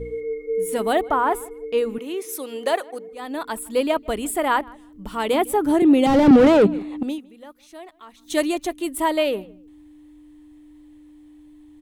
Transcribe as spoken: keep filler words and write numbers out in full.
जवळपास एवढी सुंदर उद्यानं असलेल्या परिसरात भाड्याचं घर मिळाल्यामुळे मी विलक्षण आश्चर्यचकित झाले.